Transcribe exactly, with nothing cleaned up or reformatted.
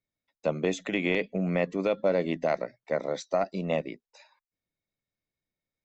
També escrigué un mètode per a guitarra, que restà inèdit.